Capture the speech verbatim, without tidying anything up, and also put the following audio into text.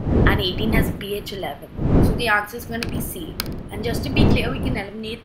and eighteen has a pH eleven. So the answer is going to be C. And just to be clear, we can eliminate